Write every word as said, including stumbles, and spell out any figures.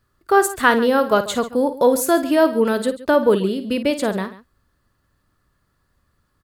ଏକ ସ୍ଥାନୀୟ ଗଛକୁ ଔଷଧୀୟ ଗୁଣଯୁକ୍ତ ବୋଲି ବିବେଚନା